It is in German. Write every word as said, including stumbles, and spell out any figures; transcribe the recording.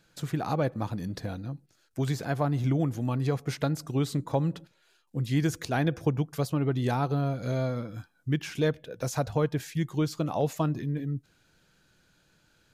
zu viel Arbeit machen intern, ne? Wo sich es einfach nicht lohnt, wo man nicht auf Bestandsgrößen kommt und jedes kleine Produkt, was man über die Jahre äh, mitschleppt, das hat heute viel größeren Aufwand in, im